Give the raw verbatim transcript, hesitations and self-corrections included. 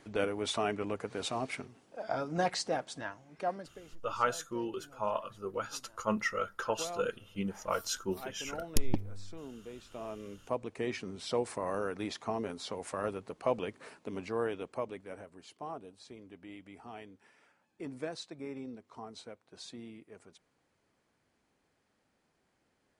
that it was time to look at this option. Uh, next steps now. The high school is part of the West Contra Costa well, Unified School District. I can only assume, based on publications so far, or at least comments so far, that the public, the majority of the public that have responded, seem to be behind investigating the concept to see if it's